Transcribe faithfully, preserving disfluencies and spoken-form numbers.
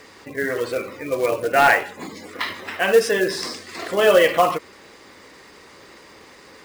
imperialism in the world today. And this is clearly a controversy.